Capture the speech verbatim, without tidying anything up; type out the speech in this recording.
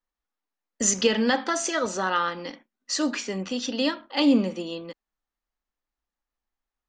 Zegren aṭas iɣeẓran, sugten tikli ayen din.